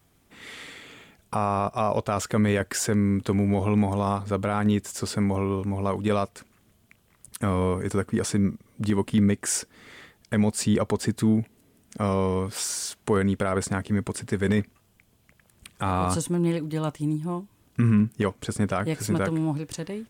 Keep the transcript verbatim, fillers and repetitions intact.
a, a otázkami, jak jsem tomu mohl, mohla zabránit, co jsem mohl, mohla udělat. Je to takový asi divoký mix emocí a pocitů, spojený právě s nějakými pocity viny. A, a co jsme měli udělat jinýho? Mm-hmm, jo, přesně tak. Jak přesně jsme tak. tomu mohli předejít?